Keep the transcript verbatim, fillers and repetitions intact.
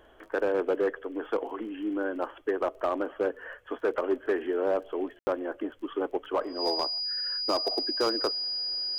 které vede k tomu, že se ohlížíme nazpět a ptáme se, co z té tradice žije a co už se nějakým způsobem potřeba inovovat. No a pochopitelně ta